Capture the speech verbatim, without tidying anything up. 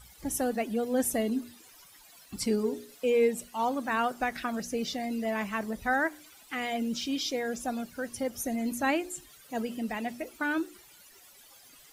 episode that you'll listen to is all about that conversation that I had with her, and she shares some of her tips and insights that we can benefit from.